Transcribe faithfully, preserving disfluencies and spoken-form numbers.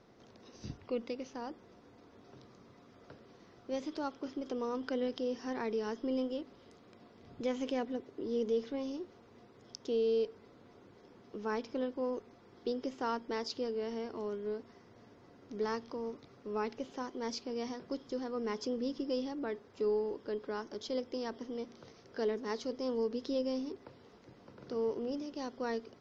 कुर्ते के साथ। वैसे तो आपको इसमें तमाम कलर के हर आइडियाज़ मिलेंगे, जैसे कि आप लोग ये देख रहे हैं कि वाइट कलर को पिंक के साथ मैच किया गया है और ब्लैक को वाइट के साथ मैच किया गया है। कुछ जो है वो मैचिंग भी की गई है, बट जो कंट्रास्ट अच्छे लगते हैं आपस में कलर मैच होते हैं वो भी किए गए हैं। तो उम्मीद है कि आपको